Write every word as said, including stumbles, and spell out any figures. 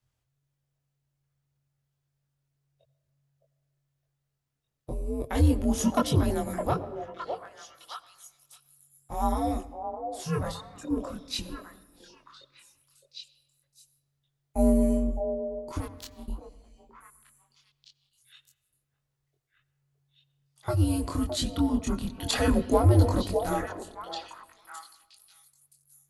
오, 아니 뭐 술값이 많이 나가는 거야? 아, 술 마시 좀 그렇지. 어, 그렇지. 하긴 그렇지. 또 저기 또 잘 먹고 하면은 그렇겠다.